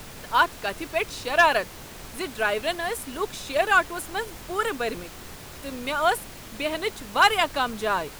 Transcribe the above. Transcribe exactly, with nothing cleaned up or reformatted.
ات कथ पे शरारत ज ड्राइवरन लुक शेयर ऑटोस मज पूरे भरमित तो मे बेहनच वारिया कम जाय।